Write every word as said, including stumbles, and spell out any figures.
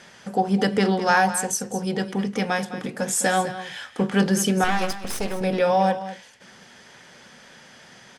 corrida pelo Lattes, essa corrida por ter mais publicação, por produzir mais, por ser o melhor.